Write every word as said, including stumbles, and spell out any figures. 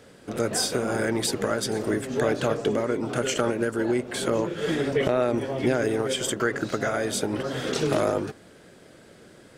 That's uh, any surprise. I think we've probably talked about it and touched on it every week. So, um, yeah, you know, it's just a great group of guys, and um,